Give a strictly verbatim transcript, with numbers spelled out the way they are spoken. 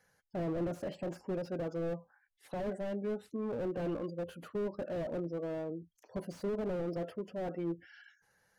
Ähm, und das ist echt ganz cool, dass wir da so frei sein dürfen und dann unsere Tutor, äh, unsere Professorin und unser Tutor, die